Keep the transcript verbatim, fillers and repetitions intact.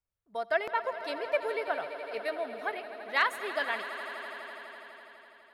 ବଦଳେଇବାକୁ କେମିତି ଭୁଲିଗଲ? ଏବେ ମୋ ମୁହଁରେ ରାସ୍ ହେଇଗଲାଣି!